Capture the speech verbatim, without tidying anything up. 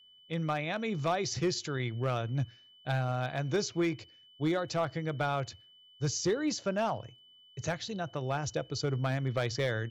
in Miami Vice history run. Uh, and this week, we are talking about the series finale. It's actually not the last episode of Miami Vice aired.